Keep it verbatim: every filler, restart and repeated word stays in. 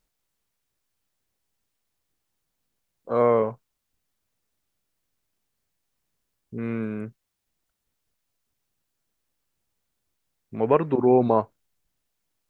اه. امم. ما برضه روما.